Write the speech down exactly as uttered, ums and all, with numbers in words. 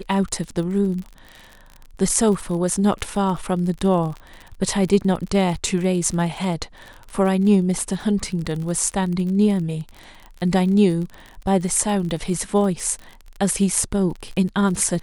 out of the room. The sofa was not far from the door, but I did not dare to raise my head, for I knew Mister Huntingdon was standing near me, and I knew, by the sound of his voice, as he spoke in answer